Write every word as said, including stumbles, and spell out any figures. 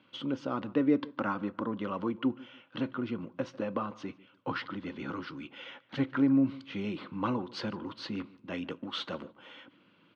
osmdesát devět právě porodila Vojtu, řekl, že mu estébáci ošklivě vyhrožují. Řekli mu, že jejich malou dceru Lucii dají do ústavu.